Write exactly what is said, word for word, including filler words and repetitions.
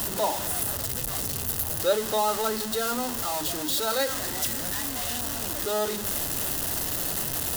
off. thirty-five, ladies and gentlemen, I shall sell it. thirty.